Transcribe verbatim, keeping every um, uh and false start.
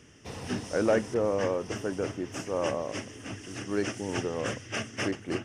I like the the fact that it's uh, it's breaking uh, quickly.